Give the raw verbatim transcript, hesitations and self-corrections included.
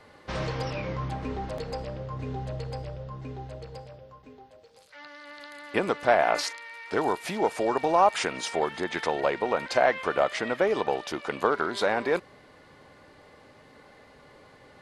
In the past, there were few affordable options for digital label and tag production available to converters and in